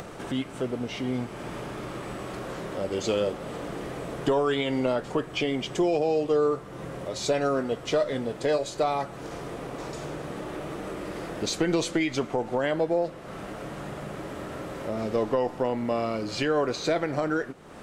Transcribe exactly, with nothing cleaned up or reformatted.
feet for the machine. Uh, there's a Dorian uh, quick change tool holder, a center in the ch in the tailstock. The spindle speeds are programmable. Uh, they'll go from uh, zero to seven hundred.